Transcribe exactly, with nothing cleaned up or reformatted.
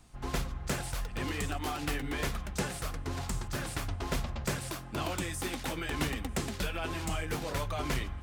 Imina mani make now they say come in. Tell any my look rock me.